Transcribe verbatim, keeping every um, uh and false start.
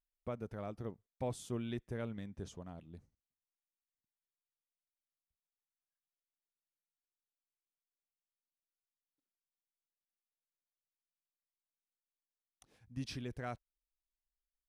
Tra l'altro posso letteralmente suonarli. Dici le tracce?